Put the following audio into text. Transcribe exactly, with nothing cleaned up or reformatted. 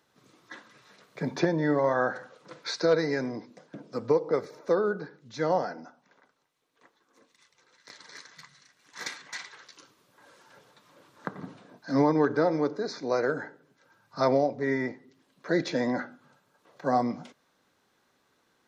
Continue our study in the book of Third John. And when we're done with this letter, I won't be preaching from